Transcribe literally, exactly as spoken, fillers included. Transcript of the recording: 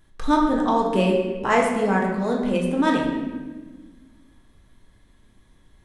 Plump and Aldgate buys the article and pays the money.